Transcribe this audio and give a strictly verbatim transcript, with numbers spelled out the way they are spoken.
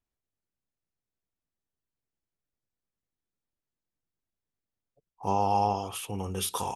ああ、そうなんですか。